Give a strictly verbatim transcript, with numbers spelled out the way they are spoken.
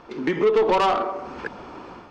বিব্রত করা